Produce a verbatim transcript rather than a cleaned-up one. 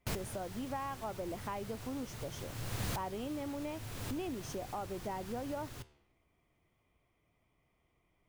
اقتصادی و قابل خرید و فروش باشه. برای نمونه نمیشه آب دریا یا